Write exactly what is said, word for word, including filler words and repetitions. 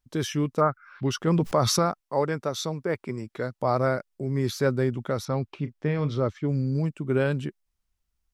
T C U está buscando passar a orientação técnica para o Ministério da Educação, que tem um desafio muito grande